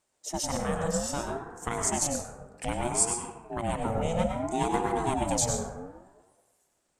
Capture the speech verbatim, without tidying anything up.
Sus hermanos son Francesco, Clemencia, María Paulina y Ana María de Jesús.